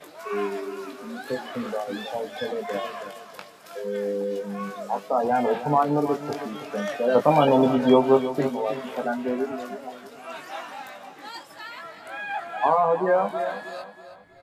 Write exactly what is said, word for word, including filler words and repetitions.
Çok sinirli, kalçalı da. Ee, hatta yani okuma ayınları da çok iyi. Evet ama hani onu bir biyografi filmi var. Falan diyebilir misin? Aa hadi ya.